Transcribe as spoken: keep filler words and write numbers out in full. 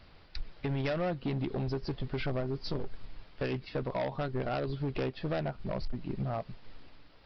Im Januar gehen die Umsätze typischerweise zurück, weil die Verbraucher gerade so viel Geld für Weihnachten ausgegeben haben.